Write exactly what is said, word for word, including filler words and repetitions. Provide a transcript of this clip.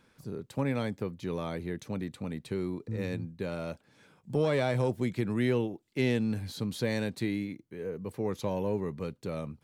the twenty-ninth of July here, twenty twenty-two, mm-hmm. and uh, boy, I hope we can reel in some sanity uh, before it's all over. But um,